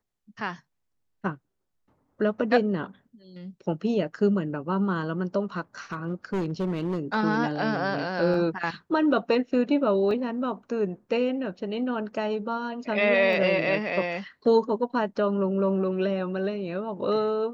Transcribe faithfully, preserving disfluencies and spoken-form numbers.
ค่ะค่ะแล้วประแล้วเด็นอ่ะอืมของพี่อ่ะคือเหมือนแบบว่ามาแล้วมันต้องพักค้างคืนใช่ไหมหนึ่งอ่าคืนอะไรฮะเอออย่างเงี้ยเออเออเออค่ะมันแบบเป็นฟิลที่แบบโอ้ยฉันแบบตื่นเต้นแบบฉันได้นอนไกลบ้านคเออรั้งแรกอะเออไรอย่างเงี้ยเออเออ แบบครูเขาก็พาจองโรงโรงโรงแรมมาอะไรอย่างเงี้ยแบบเออ